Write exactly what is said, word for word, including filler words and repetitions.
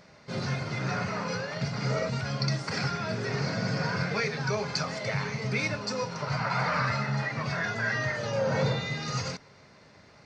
Way to go, tough guy. Beat him to a pulp.